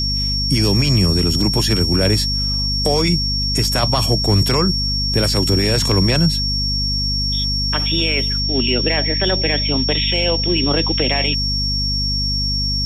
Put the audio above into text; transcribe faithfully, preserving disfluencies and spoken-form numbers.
y dominio de los grupos irregulares hoy está bajo control de las autoridades colombianas? Así es, Julio. Gracias a la operación Perseo pudimos recuperar el